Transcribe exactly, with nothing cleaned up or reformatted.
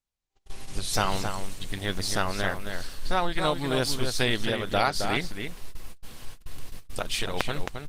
the sound, you can hear the sound there. So now we can open this with, say, if you have Audacity. That should open.